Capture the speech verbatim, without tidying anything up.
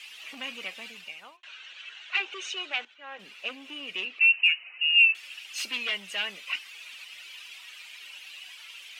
그만이라고 하는데요. 팔티 씨의 남편 앤디를 십일 년 전